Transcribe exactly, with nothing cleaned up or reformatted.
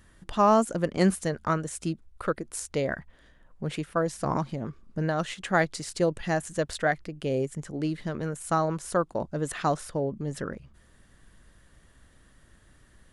Pause of an instant on the steep, crooked stair when she first saw him, but now she tried to steal past his abstracted gaze and to leave him in the solemn circle of his household misery.